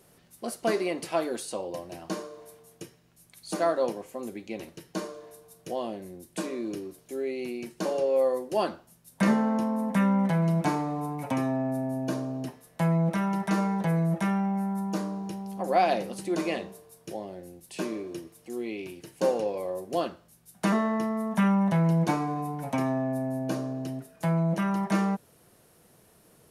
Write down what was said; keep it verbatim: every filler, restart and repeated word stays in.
Let's play the entire solo now. Start over from the beginning. One, two, three, four, one. Alright, let's do it again. One, two, three, four, one.